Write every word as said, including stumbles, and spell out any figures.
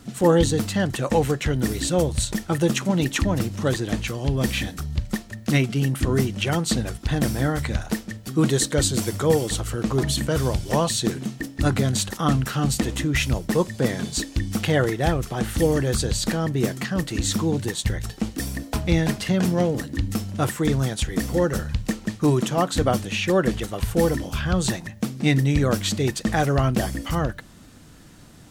for his attempt to overturn the results of the twenty twenty presidential election. Nadine Farid Johnson of PEN America, who discusses the goals of her group's federal lawsuit against unconstitutional book bans carried out by Florida's Escambia County School District. And Tim Rowland, a freelance reporter, who talks about the shortage of affordable housing in New York State's Adirondack Park.